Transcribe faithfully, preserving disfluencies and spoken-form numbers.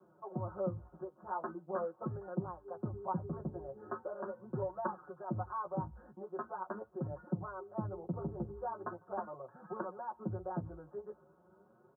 Over her big cowardly words, I'm in the light, got some fight listening. Better let me go last, cause after I rap, niggas stop listening. Rhyme animal, fucking extravagant traveler. We're a masters and bachelors, niggas.